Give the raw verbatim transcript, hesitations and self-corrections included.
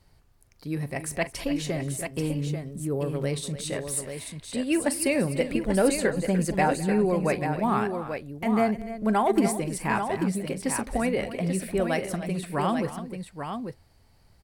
Do you have expectations in your relationships? Do you assume that people know certain things about you or what you want? And then when all these things happen, you get disappointed and you feel like something's wrong with something's wrong with